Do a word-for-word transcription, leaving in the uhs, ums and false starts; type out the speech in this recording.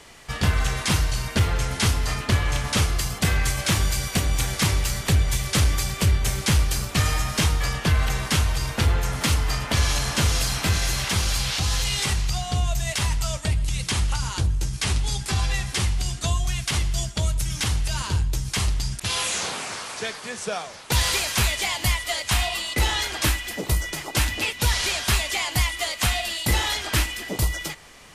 Check this out.